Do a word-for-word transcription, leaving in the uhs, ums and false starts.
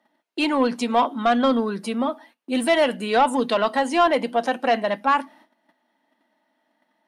In ultimo, ma non ultimo, il venerdì ho avuto l'occasione di poter prendere parte